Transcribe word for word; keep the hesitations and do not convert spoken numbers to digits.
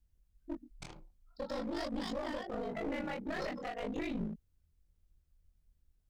Mais maintenant, j'espère être une.